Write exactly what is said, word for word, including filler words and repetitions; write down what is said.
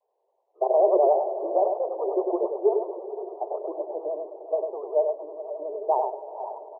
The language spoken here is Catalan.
Va rebre diverses condecoracions a reconeixement dels seus èxits militars.